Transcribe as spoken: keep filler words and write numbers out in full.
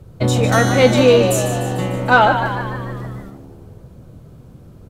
And she arpeggiates up.